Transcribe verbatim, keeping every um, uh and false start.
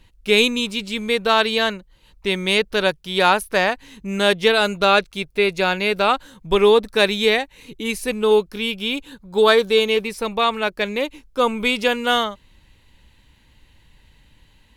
केईं निजी जिम्मेदारियां न, ते में तरक्की आस्तै नजरअंदाज कीते जाने दा बरोध करियै इस नौकरी गी गोआई देने दी संभावना कन्नै कंबी जन्नां।